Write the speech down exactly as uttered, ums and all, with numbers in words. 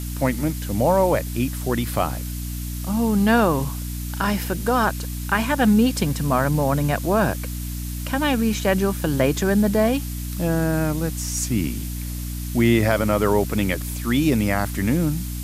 Appointment tomorrow at eight forty-five. Oh, no. I forgot. I have a meeting tomorrow morning at work. Can I reschedule for later in the day? Uh, let's see. We have another opening at three in the afternoon.